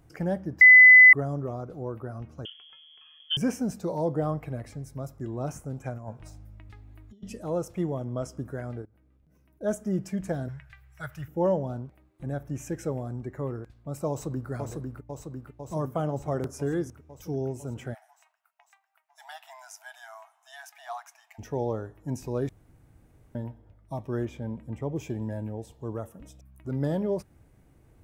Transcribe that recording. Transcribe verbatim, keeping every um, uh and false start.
connected to ground rod or ground plate. Resistance to all ground connections must be less than ten ohms. Each L S P one must be grounded. S D two ten, F D four oh one, and F D six oh one decoder must also be grounded. Also be, also be, also Our final part of the series, tools and training. In making this video, the E S P L X D controller installation, operation, and troubleshooting manuals were referenced. The manuals